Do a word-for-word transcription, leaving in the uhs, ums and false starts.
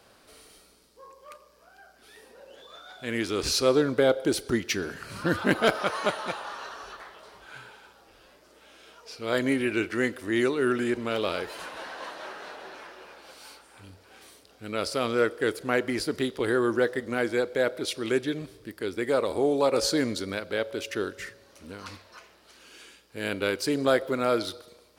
And he's a Southern Baptist preacher. So I needed a drink real early in my life. And it sounds like there might be some people here who recognize that Baptist religion because they got a whole lot of sins in that Baptist church. Yeah. And it seemed like when I was